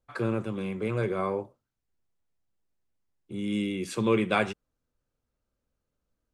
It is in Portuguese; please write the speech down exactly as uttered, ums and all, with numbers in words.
bacana também, bem legal. E sonoridade